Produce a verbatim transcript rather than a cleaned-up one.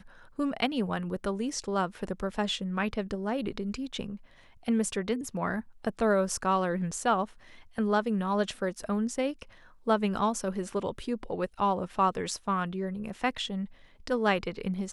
whom anyone with the least love for the profession might have delighted in teaching, and Mister Dinsmore, a thorough scholar himself, and loving knowledge for its own sake, loving also his little pupil with all a father's fond yearning affection, delighted in his